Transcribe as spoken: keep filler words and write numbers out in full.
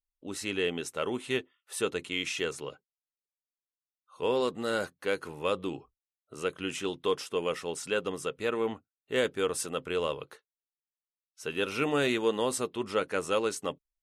усилиями старухи все-таки исчезла. «Холодно, как в аду», — заключил тот, что вошел следом за первым и оперся на прилавок. Содержимое его носа тут же оказалось на